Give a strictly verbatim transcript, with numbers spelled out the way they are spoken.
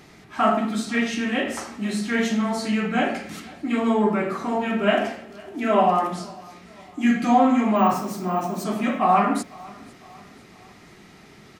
help you to stretch your legs. You stretch and also your back, your lower back. Hold your back, your arms. You tone your muscles, muscles of your arms.